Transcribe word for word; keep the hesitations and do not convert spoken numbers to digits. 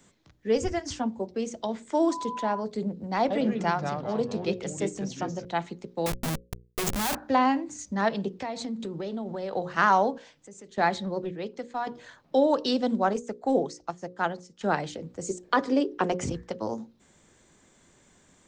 Residents from Kopes are forced to travel to neighboring towns in order to get assistance from the traffic department. There's no plans, no indication to when or where or how the situation will be rectified, or even what is the cause of the current situation. This is utterly unacceptable.